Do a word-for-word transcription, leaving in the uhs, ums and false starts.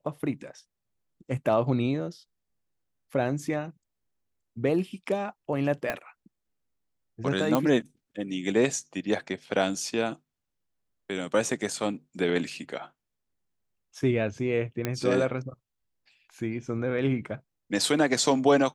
o fritas? ¿Estados Unidos, Francia, Bélgica o Inglaterra? Esa Por está el nombre difícil. en inglés dirías que Francia, pero me parece que son de Bélgica. Sí, así es, tienes toda la Sí. razón. Sí, son de Bélgica. Me suena que son buenos